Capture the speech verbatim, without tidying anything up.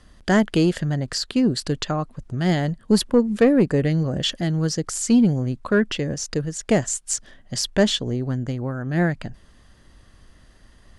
That gave him an excuse to talk with the man, who spoke very good English and was exceedingly courteous to his guests, especially when they were American.